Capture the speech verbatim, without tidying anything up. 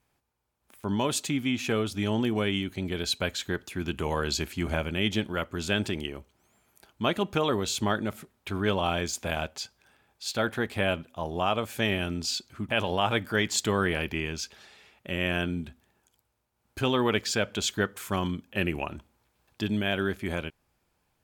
For most T V shows, the only way you can get a spec script through the door is if you have an agent representing you. Michael Piller was smart enough to realize that Star Trek had a lot of fans who had a lot of great story ideas, and Piller would accept a script from anyone. Didn't matter if you had a